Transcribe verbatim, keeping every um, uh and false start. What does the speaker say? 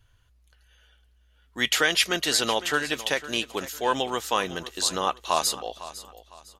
Retrenchment is an alternative technique when formal refinement is not possible.